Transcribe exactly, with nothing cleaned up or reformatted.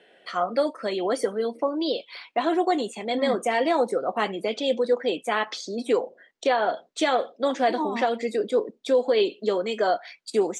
糖都可以，我喜欢用蜂蜜。然后如果你前面没有加料酒的话，嗯、你在这一步就可以加啤酒，这样这样弄出来的红烧汁就、哦、就就会有那个酒